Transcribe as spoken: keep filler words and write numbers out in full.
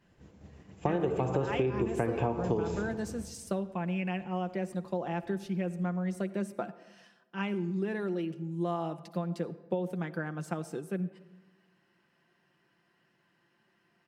Find the fastest way to Frankel Close. This is so funny, and I'll have to ask Nicole after if she has memories like this, but I literally loved going to both of my grandma's houses. And